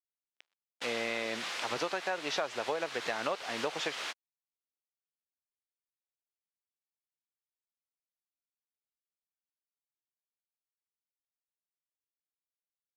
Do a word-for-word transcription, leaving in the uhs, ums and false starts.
אבל זאת הייתה הדרישה, אז לבוא אליו בטענות, אני לא חושב...